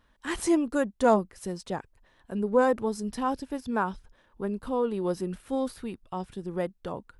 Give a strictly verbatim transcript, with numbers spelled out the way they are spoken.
"At him, good dog," says Jack, and the word wasn't out of his mouth when Coley was in full sweep after the red dog.